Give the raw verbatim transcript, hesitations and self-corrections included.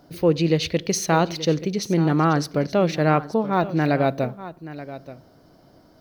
فوجی لشکر کے ساتھ چلتی جس میں نماز پڑھتا اور شراب کو ہاتھ نہ لگاتا